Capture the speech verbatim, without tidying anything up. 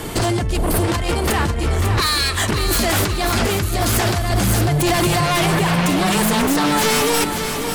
Con gli occhi profumare i contratti. Ah, Princess si chiama Princess, allora adesso smettila di lavare i piatti. Ma io senza amore